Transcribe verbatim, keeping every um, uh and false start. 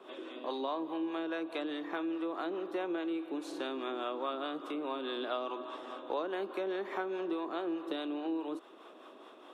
اللهم لك الحمد أنت ملك السماوات والأرض ولك الحمد أنت نور